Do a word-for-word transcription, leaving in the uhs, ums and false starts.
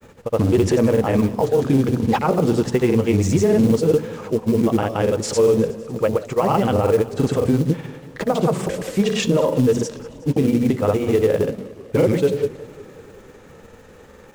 Man wird mit einem ausdrücklichen Jahresystem realisieren muss, um eine Wet-Dry-Anlage zu verfügen, kann man viel schneller um das Millimeter möchte.